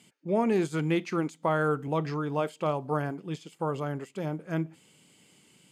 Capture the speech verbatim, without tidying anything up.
One is a nature-inspired luxury lifestyle brand, at least as far as I understand. And